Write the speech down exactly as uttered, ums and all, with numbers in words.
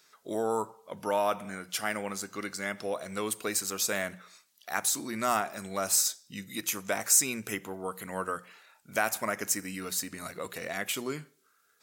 or abroad. I mean, the China one is a good example, and those places are saying, absolutely not unless you get your vaccine paperwork in order. That's when I could see the U F C being like, okay, actually,